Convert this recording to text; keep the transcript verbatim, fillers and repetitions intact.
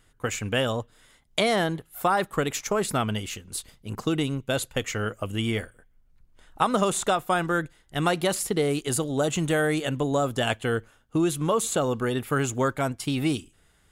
Christian Bale, and five Critics' Choice nominations, including Best Picture of the Year. I'm the host, Scott Feinberg, and my guest today is a legendary and beloved actor who is most celebrated for his work on T V.